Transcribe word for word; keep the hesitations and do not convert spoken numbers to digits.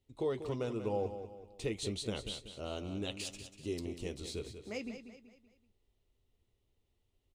Corey Clemente take some snaps uh, next game in Kansas City. Maybe.